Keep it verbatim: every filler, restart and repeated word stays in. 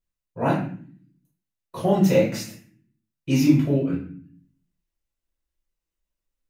right? Context is important.